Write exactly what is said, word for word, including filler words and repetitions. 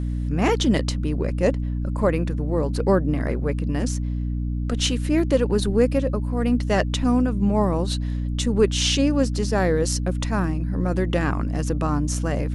Imagine it to be wicked, according to the world's ordinary wickedness, but she feared that it was wicked according to that tone of morals to which she was desirous of tying her mother down as a bond slave.